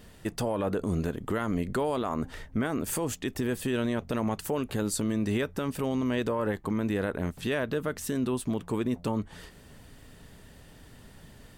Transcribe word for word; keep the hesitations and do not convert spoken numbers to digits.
Det talade under Grammy-galan. Men först i T V fyra-nyheten om att Folkhälsomyndigheten från och med idag rekommenderar en fjärde vaccindos mot covid nitton